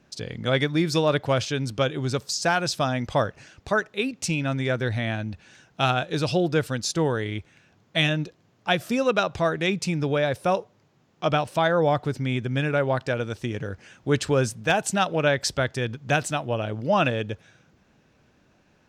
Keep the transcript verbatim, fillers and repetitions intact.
Like it leaves a lot of questions, but it was a satisfying part. Part eighteen, on the other hand, uh, is a whole different story. And I feel about part eighteen the way I felt about Fire Walk with Me the minute I walked out of the theater, which was, that's not what I expected. That's not what I wanted.